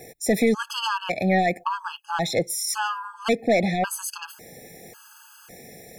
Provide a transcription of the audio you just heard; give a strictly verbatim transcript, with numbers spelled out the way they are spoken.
So if you're looking at it and you're like, oh my gosh, it's so liquid, how is this going to